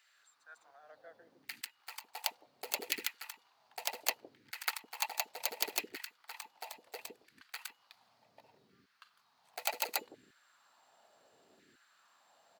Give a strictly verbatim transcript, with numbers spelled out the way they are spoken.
Test on autococker.